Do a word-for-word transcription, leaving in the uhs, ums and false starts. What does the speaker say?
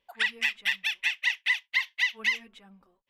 Audio Jungle. Audio Jungle.